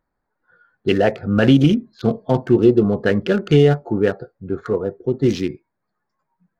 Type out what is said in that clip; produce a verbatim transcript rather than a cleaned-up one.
Les lacs Malili sont entourés de montagnes calcaires couvertes de forêts protégées.